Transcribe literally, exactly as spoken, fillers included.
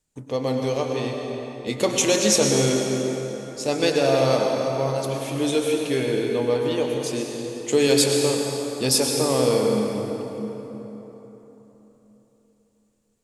Écoute pas mal de rap et, et comme tu l'as dit, ça me ça m'aide à avoir un aspect philosophique euh, dans ma vie. En fait, c'est, tu vois, il y a certains, il y a certains, euh,